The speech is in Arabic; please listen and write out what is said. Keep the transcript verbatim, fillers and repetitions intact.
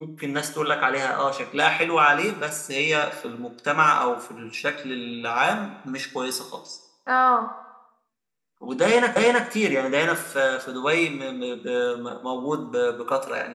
ممكن ناس تقول لك عليها آه شكلها حلو عليه، بس هي في المجتمع أو في الشكل العام مش كويسة خالص. آه. وده هنا ده هنا كتير يعني، ده هنا في في دبي م م ب م موجود ب بكترة يعني.